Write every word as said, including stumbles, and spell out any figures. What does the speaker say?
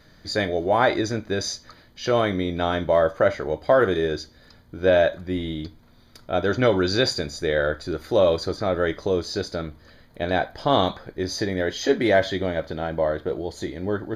You're saying, well, why isn't this showing me nine bar of pressure? Well, part of it is that the uh, there's no resistance there to the flow, so it's not a very closed system, and that pump is sitting there. It should be actually going up to nine bars, but we'll see. And we're, we're